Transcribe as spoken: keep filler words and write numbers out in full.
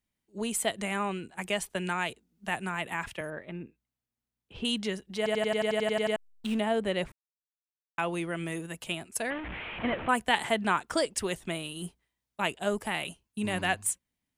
we sat down, I guess the night, that night after, and he just, you know, that if we remove the cancer, and it's like that had not clicked with me. Like, okay, you know, mm. that's,